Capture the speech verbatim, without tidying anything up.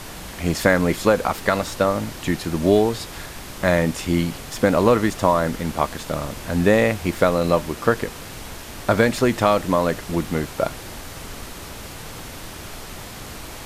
His family fled Afghanistan due to the wars, and he spent a lot of his time in Pakistan, and there he fell in love with cricket. Eventually Taj Malik would move back.